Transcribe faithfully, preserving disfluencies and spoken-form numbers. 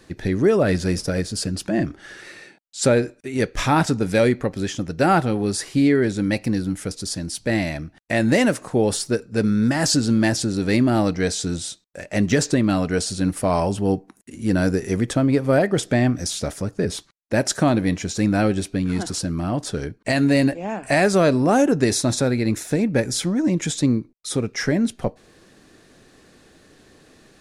P relays these days to send spam. So yeah, part of the value proposition of the data was here is a mechanism for us to send spam. And then, of course, the, the masses and masses of email addresses and just email addresses in files, well, you know, that every time you get Viagra spam, it's stuff like this. That's kind of interesting. They were just being used huh. to send mail to. And then yeah. as I loaded this and I started getting feedback, some really interesting sort of trends popped.